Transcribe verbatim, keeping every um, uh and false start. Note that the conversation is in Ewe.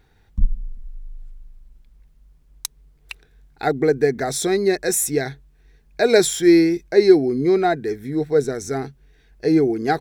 Agbledegasɔe nye esia. Ele sue eye wònyo na ɖeviwo ƒe zazã eye wònya